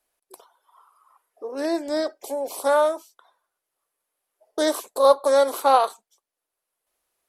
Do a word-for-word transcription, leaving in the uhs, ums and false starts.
We need to help this broken heart.